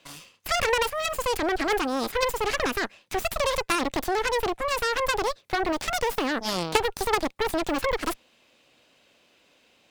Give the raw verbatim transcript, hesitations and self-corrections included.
서울강남의 성형수술 전문 병원장이 성형수술을 하고 나서 조수치료를 해줬다 이렇게 진단 확인서를 꾸며서 환자들이 보험금을 타내게 했어요. 예. 결국 기소가 됐고 징역형을 선고받았습니다.